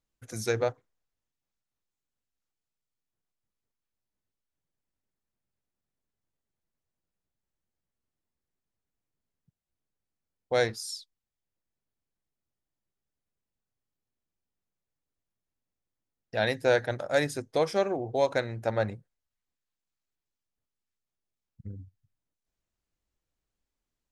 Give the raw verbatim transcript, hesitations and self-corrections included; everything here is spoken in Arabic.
عرفت ازاي بقى؟ كويس. يعني انت كان قاري ستاشر وهو كان تمانية. مم.